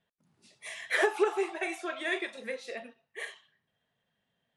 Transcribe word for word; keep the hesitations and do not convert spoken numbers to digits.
Fluffy Makes One Yoga Division.